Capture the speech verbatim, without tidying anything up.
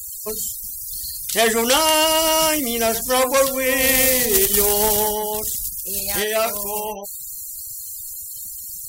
Ejunai minas proborguillos, y